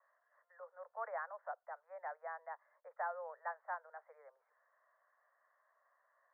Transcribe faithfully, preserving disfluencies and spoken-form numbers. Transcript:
los norcoreanos también habían estado lanzando una serie de misiles.